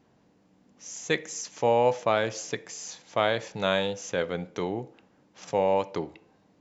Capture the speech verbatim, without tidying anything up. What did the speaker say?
six four five six five nine seven two four two